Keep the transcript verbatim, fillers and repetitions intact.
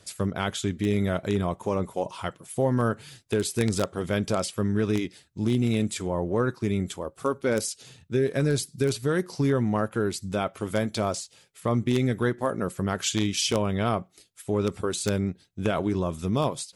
from actually being a, you know, a quote unquote high performer. There's things that prevent us from really leaning into our work, leaning into our purpose. There, and there's, there's very clear markers that prevent us from being a great partner, from actually showing up for the person that we love the most.